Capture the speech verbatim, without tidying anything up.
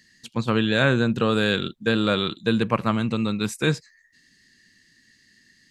responsabilidades dentro del, del, del departamento en donde estés.